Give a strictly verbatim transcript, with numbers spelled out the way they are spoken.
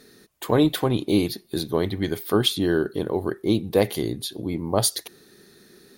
twenty twenty-eight is going to be the first year in over eight decades we must